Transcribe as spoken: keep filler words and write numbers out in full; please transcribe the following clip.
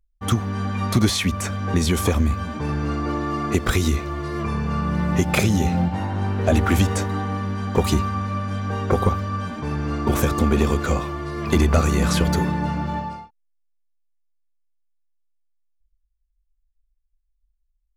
Tout, tout de suite, les yeux fermés. Et prier. Et crier. Aller plus vite. Pour qui? Pourquoi? Pour faire tomber les records. Et les barrières surtout.